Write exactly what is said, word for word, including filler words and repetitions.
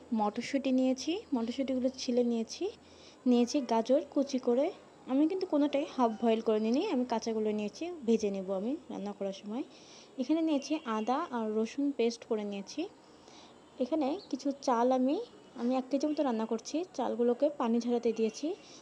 মটরশুঁটি নিয়েছি, মটরশুঁটিগুলো ছিলে নিয়েছি, নিয়েছি গাজর কুচি করে। আমি কিন্তু কোনোটাই হাফ বয়েল করে নিই, আমি কাঁচাগুলো নিয়েছি, ভেজে নেব আমি রান্না করার সময়। এখানে নিয়েছি আদা আর রসুন পেস্ট করে নিয়েছি। এখানে কিছু চাল আমি আমি এক কেজি মতো রান্না করছি, চালগুলোকে পানি ঝরাতে দিয়েছি।